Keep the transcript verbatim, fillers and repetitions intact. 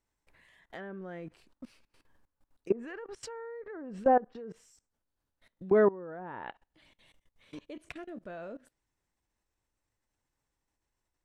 And I'm like, is it absurd, or is that just where we're at? It's kind of both.